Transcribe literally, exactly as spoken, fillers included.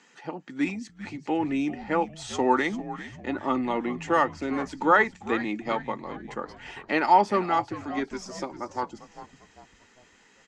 help. These people need help sorting and unloading trucks, and it's great that they need help unloading trucks. And also, not to forget, this is something I talked to